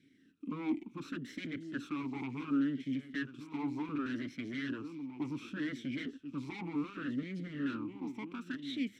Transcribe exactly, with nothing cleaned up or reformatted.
Você observa que pessoas normalmente de fato estão usando mais esses erros, os estudantes usando menos mesmo? Não, você está certíssimo.